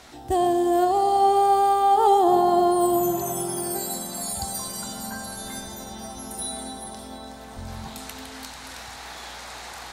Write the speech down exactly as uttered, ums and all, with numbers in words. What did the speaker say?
The Lord.